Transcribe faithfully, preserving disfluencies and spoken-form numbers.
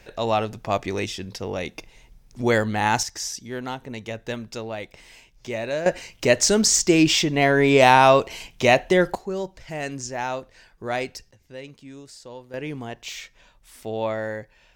a lot of the population to like wear masks. You're not going to get them to like get a get some stationery out, get their quill pens out, right? Thank you so very much for